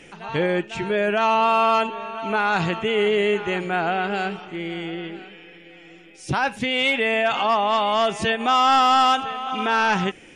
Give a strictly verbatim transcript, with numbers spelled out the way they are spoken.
hükmüran Mehdi Mehdi Sefir-i Asman Mehdi